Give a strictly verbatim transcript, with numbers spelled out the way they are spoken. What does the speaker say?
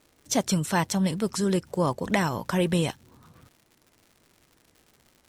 chặt trừng phạt trong lĩnh vực du lịch của quốc đảo Caribe ạ?